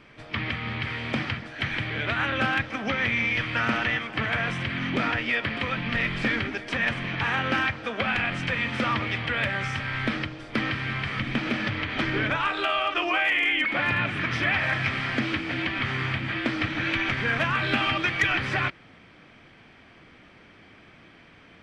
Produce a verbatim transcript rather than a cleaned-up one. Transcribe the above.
And I like the way I'm not impressed while you put me to the test. I like the white stains on your dress. And I love the way you pass the check. And I love the good time.